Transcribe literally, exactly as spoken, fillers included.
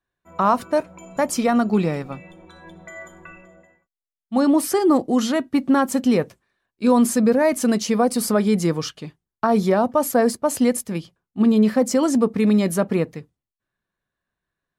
Автор Татьяна Гуляева. Моему сыну уже пятнадцать лет, и он собирается ночевать у своей девушки. А я опасаюсь последствий. Мне не хотелось бы применять запреты.